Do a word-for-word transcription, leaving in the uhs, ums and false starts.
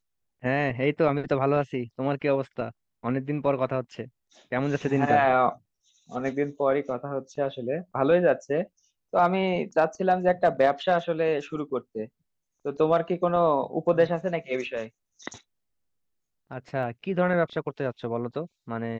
হ্যাঁ, এই তো আমি তো ভালো আছি। তোমার কি অবস্থা? অনেকদিন পর কথা হচ্ছে। কেমন যাচ্ছে দিনকাল? হ্যাঁ, অনেকদিন পরই কথা হচ্ছে, আসলে ভালোই যাচ্ছে। তো আমি চাচ্ছিলাম যে একটা ব্যবসা আসলে শুরু করতে। তো তোমার কি কোনো উপদেশ আছে নাকি এ বিষয়ে? আচ্ছা, কি ধরনের ব্যবসা করতে যাচ্ছ বলো তো? মানে